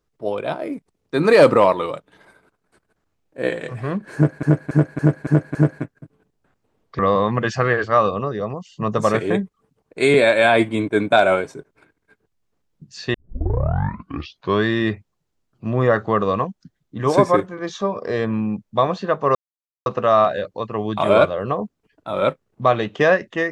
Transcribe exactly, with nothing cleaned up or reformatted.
Por ahí. Tendría que probarlo igual. Eh, Ujú. Pero, hombre, es arriesgado, ¿no? Digamos, ¿no te sí. parece? Y eh, hay que intentar a veces. Sí, estoy muy de acuerdo, ¿no? Y luego, Sí, sí. aparte de eso, em, vamos a ir a por otra, eh, otro Would A You ver, Rather, ¿no? a ver. Vale, ¿qué, qué,